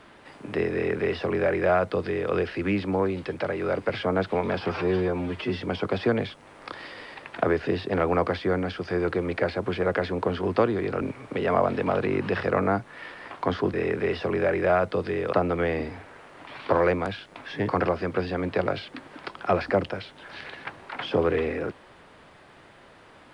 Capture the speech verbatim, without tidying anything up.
de, de, de solidaridad o de, o de civismo e intentar ayudar personas, como me ha sucedido en muchísimas ocasiones. A veces, en alguna ocasión, ha sucedido que en mi casa pues era casi un consultorio y me llamaban de Madrid, de Gerona, de, de solidaridad o de dándome problemas, ¿sí?, con relación precisamente a las, a las cartas sobre